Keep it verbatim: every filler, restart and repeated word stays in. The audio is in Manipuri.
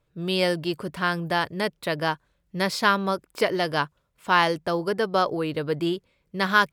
ꯃꯦꯜꯒꯤ ꯈꯨꯠꯊꯥꯡꯗ ꯅꯠꯇ꯭ꯔꯒ ꯅꯁꯥꯃꯛ ꯆꯠꯂꯒ ꯐꯥꯏꯜ ꯇꯧꯒꯗꯕ ꯑꯣꯏꯔꯕꯗꯤ, ꯅꯍꯥꯛ